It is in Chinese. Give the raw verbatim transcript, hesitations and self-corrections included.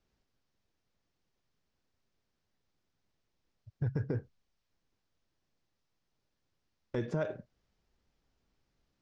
哎，他